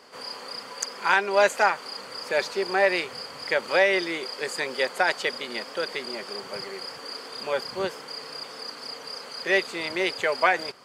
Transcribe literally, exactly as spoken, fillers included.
Anul ăsta, să știi, Mării, că văile îs înghețat ce bine, tot e negru în Băgrin. M-au spus prietenii mei, ciobanii,